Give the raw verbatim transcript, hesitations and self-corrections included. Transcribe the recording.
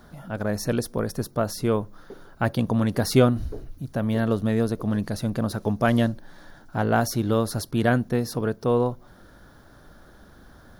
agradecerles por este espacio aquí en comunicación y también a los medios de comunicación que nos acompañan, a las y los aspirantes sobre todo,